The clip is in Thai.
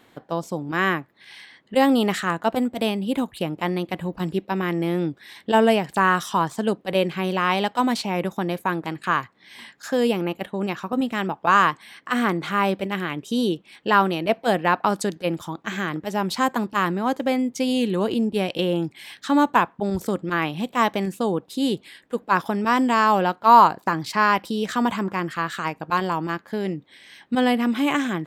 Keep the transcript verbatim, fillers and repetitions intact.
เติบโตสูงมากเรื่องนี้นะคะก็เป็นประเด็นที่ถกเถียงกันในกระทู้พันทิปประมาณนึงเราเลยอยากจะขอสรุปประเด็นไฮไลท์แล้วก็มาแชร์ให้ทุกคนได้ฟังกันค่ะคืออย่างในกระทู้เนี่ยเขาก็มีการบอกว่าอาหารไทยเป็นอาหารที่เราเนี่ยได้เปิดรับเอาจุดเด่นของอาหารประจำชาติต่างๆไม่ว่าจะเป็นจีนหรือว่าอินเดียเองเข้ามาปรับปรุงสูตรใหม่ให้กลายเป็นสูตรที่ถูกปากคนบ้านเราแล้วก็ต่างชาติที่เข้ามาทำการค้าขายกับบ้านเรามากขึ้นมันเลยทำให้อาหาร